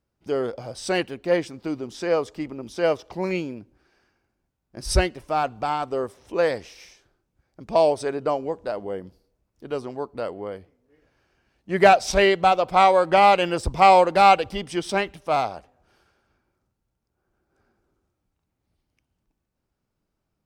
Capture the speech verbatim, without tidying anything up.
their uh, sanctification through themselves, keeping themselves clean and sanctified by their flesh. And Paul said it don't work that way. It doesn't work that way. You got saved by the power of God, and it's the power of God that keeps you sanctified.